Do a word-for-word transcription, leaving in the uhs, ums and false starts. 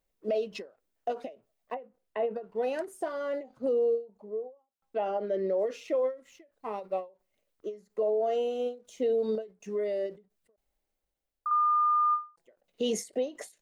major. Okay. I, I have a grandson who grew up on the North Shore of Chicago, is going to Madrid. He speaks